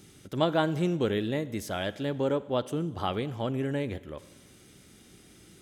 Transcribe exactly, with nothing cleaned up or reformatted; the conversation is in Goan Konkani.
महात्मा गांधीन बरयल्लें दिसाळ्यांतलें बरप वाचून भावेन हो निर्णय घेतलो.